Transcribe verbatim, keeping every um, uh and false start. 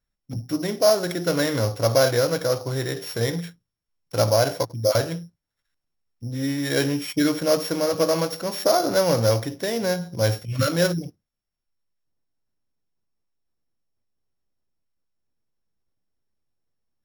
Tudo em paz aqui também, meu. Trabalhando, aquela correria de sempre. Trabalho, faculdade. E a gente tira o final de semana pra dar uma descansada, né, mano? É o que tem, né? Mas não é mesmo.